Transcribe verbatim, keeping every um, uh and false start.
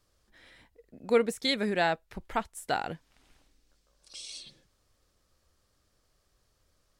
Går det att beskriva hur det är på plats där?